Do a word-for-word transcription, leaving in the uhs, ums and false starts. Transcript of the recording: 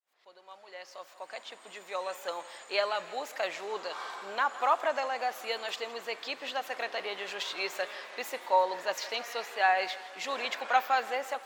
Quando uma mulher sofre qualquer tipo de violação e ela busca ajuda, na própria delegacia nós temos equipes da Secretaria de Justiça, psicólogos, assistentes sociais, jurídico para fazer esse acompanhamento.